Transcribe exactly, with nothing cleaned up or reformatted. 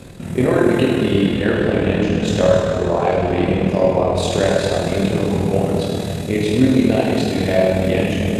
In order to get the airplane engine to start reliably and with a lot of stress on the internal components, it's really nice to have the engine